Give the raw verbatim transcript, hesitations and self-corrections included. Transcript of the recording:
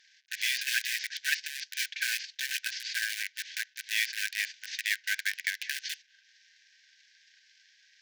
The views and ideas expressed in this podcast do not necessarily reflect the views and ideas of the City of Grand Bendigo Council.